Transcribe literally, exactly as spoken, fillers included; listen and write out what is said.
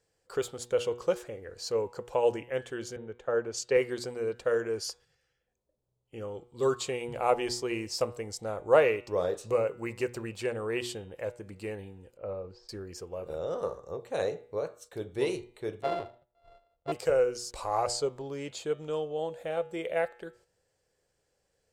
Christmas special cliffhanger. So Capaldi enters in the TARDIS, staggers into the TARDIS, you know, lurching. Obviously, something's not right. Right. But we get the regeneration at the beginning of Series eleven. Oh, okay. Well, that could be. Could be. Because possibly Chibnall won't have the actor